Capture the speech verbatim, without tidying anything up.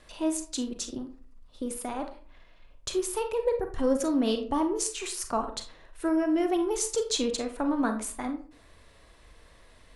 His duty, he said, to second the proposal made by Mister Scott for removing Mister Tutor from amongst them.